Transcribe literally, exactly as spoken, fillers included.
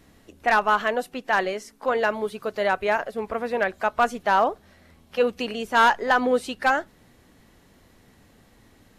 trabaja en hospitales con la musicoterapia, es un profesional capacitado que utiliza la música